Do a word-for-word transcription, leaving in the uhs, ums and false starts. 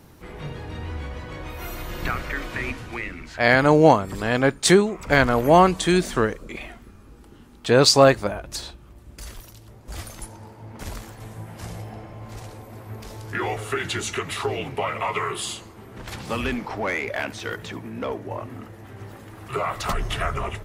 Doctor Fate wins. And a one, and a two, and a one, two, three. Just like that. Your fate is controlled by others. The Lin Kuei answer to no one. That I cannot